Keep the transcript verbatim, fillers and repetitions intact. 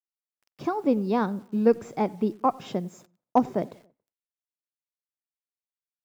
Calvin Yang looks at the options offered.